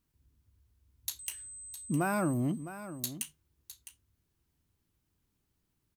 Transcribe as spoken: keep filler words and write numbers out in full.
márùn-ún márùn-ún